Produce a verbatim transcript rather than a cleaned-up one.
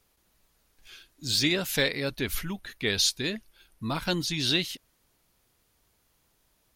Sehr verehrte Fluggäste, machen Sie sich